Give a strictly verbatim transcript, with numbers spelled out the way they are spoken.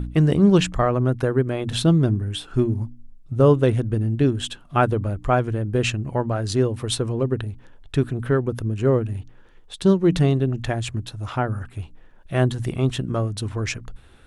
In the English Parliament there remained some members who, though they had been induced, either by private ambition or by zeal for civil liberty, to concur with the majority, still retained an attachment to the hierarchy and to the ancient modes of worship.